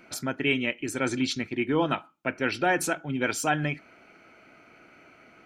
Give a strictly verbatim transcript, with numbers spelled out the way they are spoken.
рассмотрения из различных регионов подтверждается универсальной